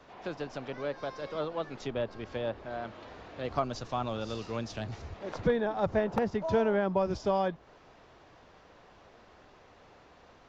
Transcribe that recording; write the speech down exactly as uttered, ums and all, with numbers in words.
Phil did some good work, but it wasn't too bad, to be fair. Um, they can't miss a final with a little groin strain. It's been a, a fantastic turnaround by the side.